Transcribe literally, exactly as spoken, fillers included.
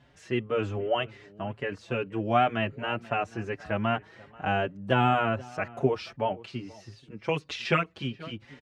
ses besoins. Donc, elle se doit maintenant de faire ses excréments euh, dans sa couche. Bon, qui, c'est une chose qui choque, qui, qui,